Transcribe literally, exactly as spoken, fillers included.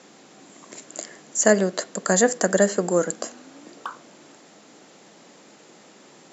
салют покажи фотографию город